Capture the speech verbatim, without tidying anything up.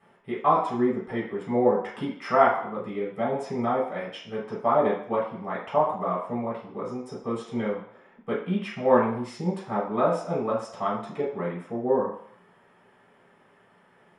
He ought to read the papers more to keep track of the advancing knife edge that divided what he might talk about from what he wasn't supposed to know, but each morning he seemed to have less and less time to get ready for work.